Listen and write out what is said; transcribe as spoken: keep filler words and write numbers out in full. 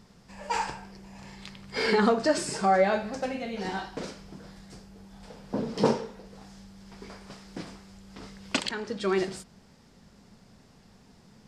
I'm just sorry, I've got to get him out. Come to join us.